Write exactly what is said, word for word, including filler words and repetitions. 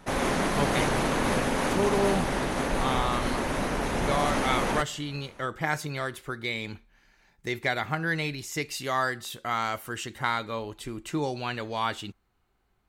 Okay. Total um, yard, uh, rushing or passing yards per game. They've got one hundred eighty-six yards uh, for Chicago to two oh one to Washington.